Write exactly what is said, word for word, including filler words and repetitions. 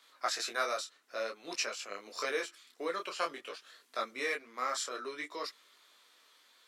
asesinadas eh, muchas eh, mujeres, o en otros ámbitos también más eh, lúdicos,